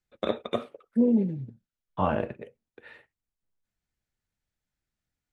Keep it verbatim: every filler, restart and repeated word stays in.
うん。はい。